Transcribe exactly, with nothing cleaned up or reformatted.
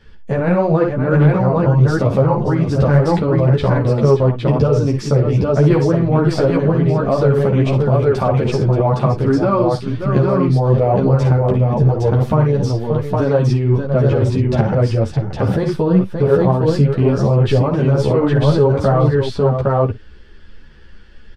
And I don't like and I don't like nerdy stuff. I don't read the tax code like John does. It doesn't excite me. I get way more excited reading other financial other topics and walking through those and learning more about what's happening in the world of finance than I do digesting tax. But thankfully, there are C P As like John, and that's why we're so proud. We're so proud.